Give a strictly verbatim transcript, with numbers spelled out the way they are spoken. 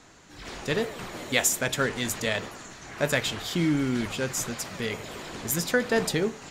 Did it? Yes, that turret is dead. That's actually huge. That's that's big. Is this turret dead too?